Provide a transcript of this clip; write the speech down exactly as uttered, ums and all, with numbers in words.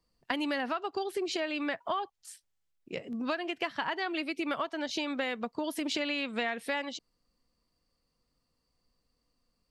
אני מלווה בקורסים שלי מאות, בוא נגיד ככה, עד היום ליוויתי מאות אנשים בקורסים שלי, ואלפי אנשים